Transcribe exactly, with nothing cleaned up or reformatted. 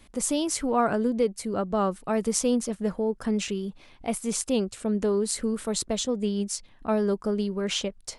The saints who are alluded to above are the saints of the whole country, as distinct from those who for special deeds are locally worshipped.